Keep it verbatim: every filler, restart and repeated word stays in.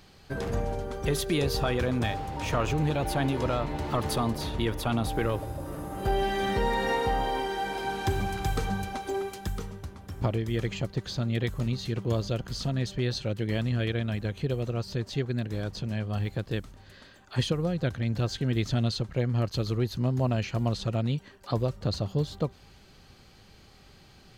S B S հայերենն է, շարժուն հեռացայինի վրա, առցանց և ցանասպիրով։ Բարև երեքշաբթի քսաներեք հունիս երկու հազար քսան S B S ռադիոգյանի հայերեն այդակիրը պատրաստեց և կներկայացնե Վահե Կատեփ։ Այսօրվա այդակրի ընթացքի մեդիցինա սպրեմ հարցազրույցը Մոնաշ համալսարանի ավագ դասախոս